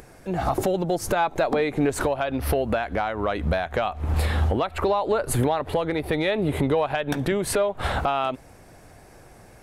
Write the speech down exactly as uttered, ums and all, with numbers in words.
A foldable step, that way you can just go ahead and fold that guy right back up. Electrical outlets, if you want to plug anything in, you can go ahead and do so. Um,